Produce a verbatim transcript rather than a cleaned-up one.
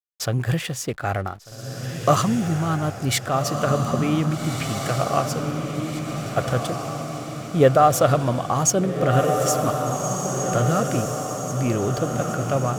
सङ्घर्षस्य कारणात् अहं विमानात् निष्कासितः भवेयमिति भीतः आसम्, अथ च यदा सः मम आसनं प्रहरति स्म तदापि विरोधं न कृतवान्।